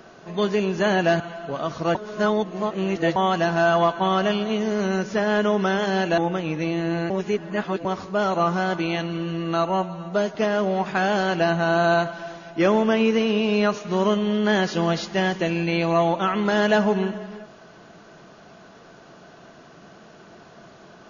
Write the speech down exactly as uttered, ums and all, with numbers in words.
زلزالها وأخرج الثوب قالها وقال الإنسان ما له يومئذ تذبح وأخبارها بأن ربك أوحى لها يومئذ يصدر الناس أشتاتا ليروا أعمالهم